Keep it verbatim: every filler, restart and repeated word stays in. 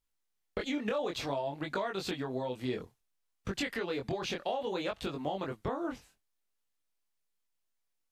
But you know it's wrong regardless of your worldview, particularly abortion all the way up to the moment of birth.